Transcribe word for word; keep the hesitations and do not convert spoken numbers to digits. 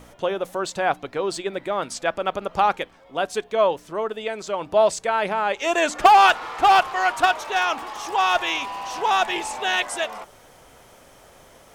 play of the first half. Boghosi in the gun, stepping up in the pocket, lets it go, throw to the end zone, ball sky high. It is caught, caught for a touchdown. Schwabe, Schwabe snags it.